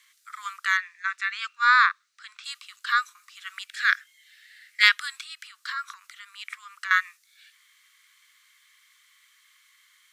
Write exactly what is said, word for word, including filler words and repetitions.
รวมกันเราจะเรียกว่าพื้นที่ผิวข้างของพีระมิดค่ะและพื้นที่ผิวข้างของพีระมิดรวมกัน